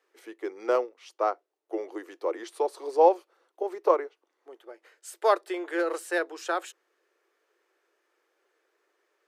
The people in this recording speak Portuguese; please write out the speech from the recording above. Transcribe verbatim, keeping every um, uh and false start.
O Benfica não está com o Rui Vitória. Isto só se resolve com vitórias. Muito bem. Sporting recebe o Chaves.